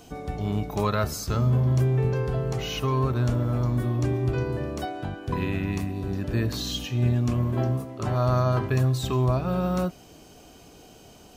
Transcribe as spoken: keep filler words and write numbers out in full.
Um coração chorando e destino abençoado.